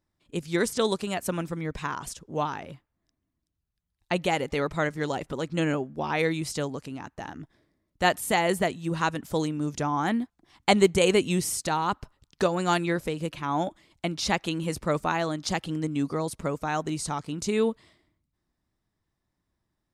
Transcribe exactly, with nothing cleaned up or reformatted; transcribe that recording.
If you're still looking at someone from your past, why? I get it. They were part of your life, but like, no, no, no. Why are you still looking at them? That says that you haven't fully moved on. And the day that you stop going on your fake account and checking his profile and checking the new girl's profile that he's talking to,